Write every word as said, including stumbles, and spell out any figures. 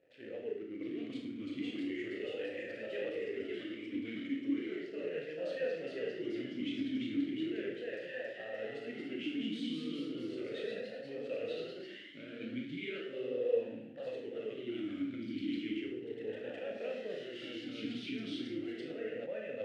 Сейчас